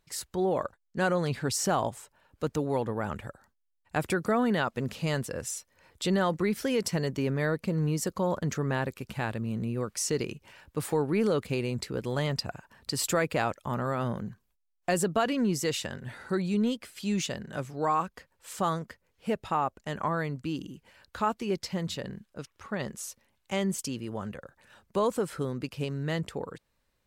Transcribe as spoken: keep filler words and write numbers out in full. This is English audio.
explore not only herself, but the world around her. After growing up in Kansas, Janelle briefly attended the American Musical and Dramatic Academy in New York City before relocating to Atlanta to strike out on her own. As a budding musician, her unique fusion of rock, funk, hip-hop, and R and B caught the attention of Prince and Stevie Wonder, both of whom became mentors